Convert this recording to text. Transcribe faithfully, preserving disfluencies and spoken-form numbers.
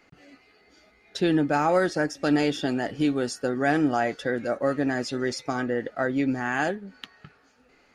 To Neubauer's explanation that he was the Rennleiter, the organizer responded, "Are you mad?".